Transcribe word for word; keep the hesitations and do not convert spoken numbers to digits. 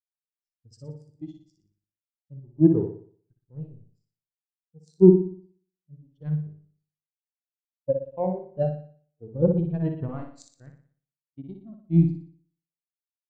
the self-sufficiency, and the widow, the blameless, the sweet, and the gentle. But Paul, that although he had a giant strength, he did not use it.